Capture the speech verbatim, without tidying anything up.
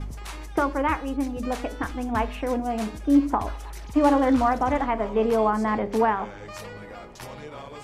So for that reason, you'd look at something like Sherwin-Williams sea salt. If you want to learn more about it, I have a video on that as well.